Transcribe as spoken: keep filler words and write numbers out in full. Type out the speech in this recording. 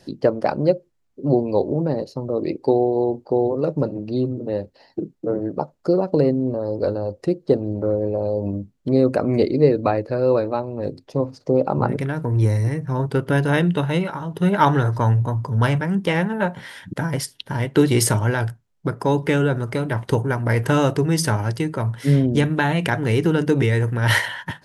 chị trầm cảm nhất, buồn ngủ nè, xong rồi bị cô cô lớp mình ghim nè, rồi bắt cứ bắt lên là gọi là thuyết trình, rồi là nêu cảm nghĩ về bài thơ bài văn này cho tôi ám Mấy ảnh. cái đó còn dễ thôi, tôi tôi tôi thấy tôi thấy tôi thấy ông là còn còn còn may mắn chán á. tại tại tôi chỉ sợ là bà cô kêu là mà kêu đọc thuộc lòng bài thơ tôi mới sợ, chứ còn Ừ. dăm ba cái cảm nghĩ tôi lên tôi bịa được mà.